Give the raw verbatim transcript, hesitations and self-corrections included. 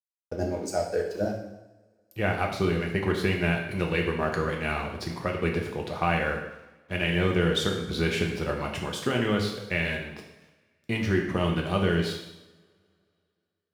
than what was out there today. Yeah, absolutely. And I think we're seeing that in the labor market right now. It's incredibly difficult to hire. And I know there are certain positions that are much more strenuous and injury prone than others.